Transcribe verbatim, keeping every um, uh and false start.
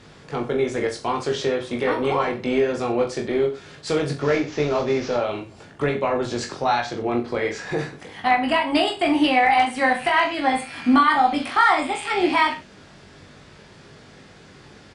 companies, they get sponsorships, you get oh, new cool. ideas on what to do. So it's a great thing, all these um, great barbers just clash at one place. All right, we got Nathan here as your fabulous model, because this time you have